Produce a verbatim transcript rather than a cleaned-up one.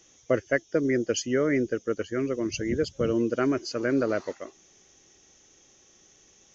Perfecta ambientació i interpretacions aconseguides per a un drama excel·lent de l'època.